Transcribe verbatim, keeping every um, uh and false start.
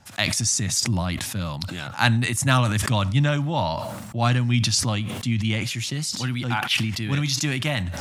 Exorcist light film. Yeah. And it's now like they've gone, you know what? Why don't we just like do The Exorcist? Why do we like, actually do it? Why don't we just do it again?